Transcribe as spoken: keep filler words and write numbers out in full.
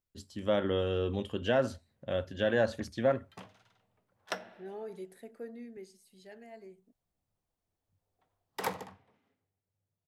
Festival euh, Montreux Jazz. Euh, t'es déjà allé à ce festival? Non, il est très connu, mais j'y suis jamais allée.